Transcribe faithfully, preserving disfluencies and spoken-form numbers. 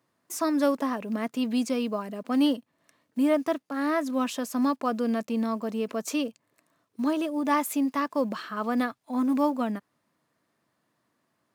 सम्झौताहरूमाथि विजयी भएर पनि निरन्तर पाँच वर्षसम्म पदोन्नति नगरिएपछि मैले उदासीनताको भावना अनुभव गर्न